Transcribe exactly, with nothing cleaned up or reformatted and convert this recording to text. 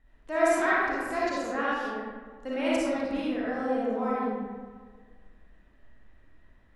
There are some Arctic sketches around here. The man's going to be here early in the morning.